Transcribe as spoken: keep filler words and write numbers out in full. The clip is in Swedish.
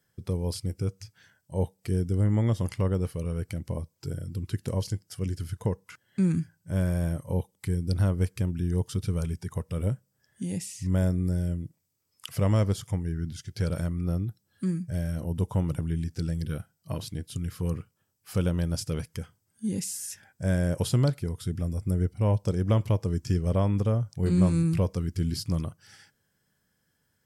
av avsnittet. Och eh, det var ju många som klagade förra veckan på att eh, de tyckte avsnittet var lite för kort. Mm. Eh, och den här veckan blir ju också tyvärr lite kortare. Yes. Men eh, framöver så kommer vi diskutera ämnen. Mm. Eh, och då kommer det bli lite längre avsnitt. Så ni får följa med nästa vecka. Yes. Eh, och så märker jag också ibland att när vi pratar, ibland pratar vi till varandra och ibland mm. pratar vi till lyssnarna.